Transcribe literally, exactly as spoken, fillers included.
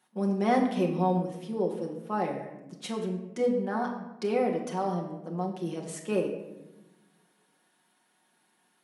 When the man came home with fuel for the fire, the children did not dare to tell him that the monkey had escaped.